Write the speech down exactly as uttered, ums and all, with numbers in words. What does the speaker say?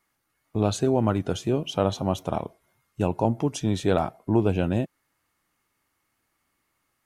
La seua meritació serà semestral i el còmput s'iniciarà l'u de gener.